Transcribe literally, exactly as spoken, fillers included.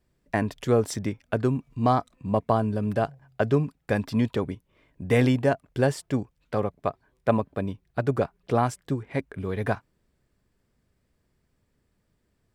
and ꯇꯨꯋꯦꯜꯐꯁꯤꯗꯤ ꯑꯗꯨꯝ ꯃꯥ ꯃꯄꯥꯟ ꯂꯝꯗ ꯑꯗꯨꯝ ꯀꯟꯇꯤꯅ꯭ꯌꯨ ꯇꯧꯏ ꯗꯦꯜꯂꯤꯗ ꯄ꯭ꯂꯁ ꯇꯨ ꯇꯧꯔꯛꯄ ꯇꯝꯃꯛꯄꯅꯤ ꯑꯗꯨꯒ ꯀ꯭ꯂꯥꯁ ꯇꯨ ꯍꯦꯛ ꯂꯣꯏꯔꯒ